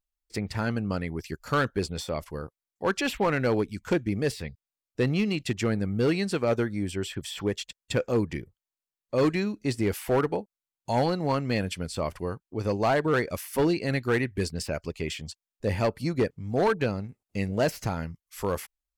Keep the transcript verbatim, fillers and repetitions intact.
wasting time and money with your current business software, or just want to know what you could be missing, then you need to join the millions of other users who've switched to Odoo. Odoo is the affordable, all-in-one management software with a library of fully integrated business applications that help you get more done in less time for a